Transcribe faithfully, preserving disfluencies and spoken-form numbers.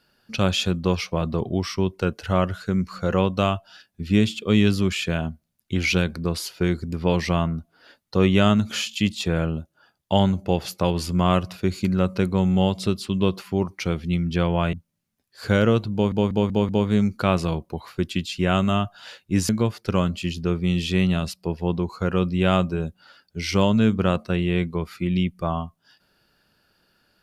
W czasie doszła do uszu tetrarchy Heroda wieść o Jezusie i rzekł do swych dworzan: to Jan Chrzciciel, on powstał z martwych i dlatego moce cudotwórcze w nim działają. Herod bo, bo, bo, bo, bowiem kazał pochwycić Jana i z niego wtrącić do więzienia z powodu Herodiady, żony brata jego Filipa.